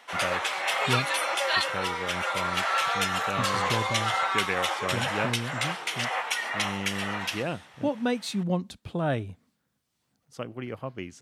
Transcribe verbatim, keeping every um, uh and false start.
both. Yeah. Because I'm fine. And, um, Joe Barra. Joe Barra, sorry. Yeah. yeah. yeah. Mm-hmm. yeah. And yeah. What makes you want to play? It's like, what are your hobbies?